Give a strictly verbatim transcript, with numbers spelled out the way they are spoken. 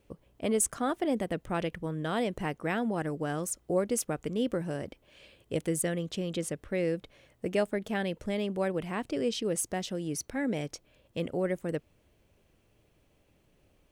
and is confident that the project will not impact groundwater wells or disrupt the neighborhood. If the zoning change is approved, the Guilford County Planning Board would have to issue a special use permit in order for the